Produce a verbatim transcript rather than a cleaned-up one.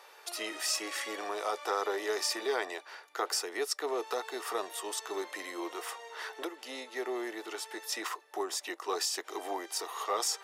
Все фильмы Аттара и о селяне, как советского, так и французского периодов. Другие герои ретроспектив – польский классик Войцех Хас,